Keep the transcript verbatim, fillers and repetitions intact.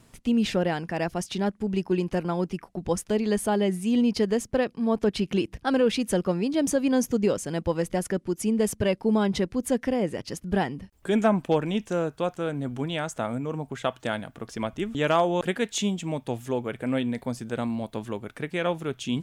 timișorean, care a fascinat publicul internautic cu postările sale zilnice despre motociclit. Am reușit să-l convingem să vină în studio să ne povestească puțin despre cum a început să creeze acest brand. Când am pornit toată nebunia asta, în urmă cu șapte ani aproximativ, erau, cred că cinci motovloggeri, că noi ne considerăm motovloggeri, cred că erau vreo cinci,